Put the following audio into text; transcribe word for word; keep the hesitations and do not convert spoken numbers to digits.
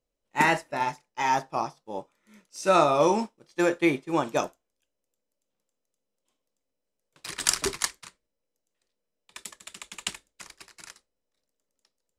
as fast as possible. So, let's do it. Three, two, one, go.